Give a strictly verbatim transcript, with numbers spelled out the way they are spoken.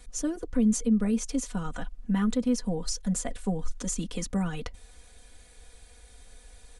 So the prince embraced his father, mounted his horse, and set forth to seek his bride.